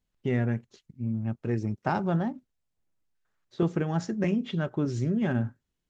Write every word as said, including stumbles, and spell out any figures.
que era quem apresentava, né? Sofreu um acidente na cozinha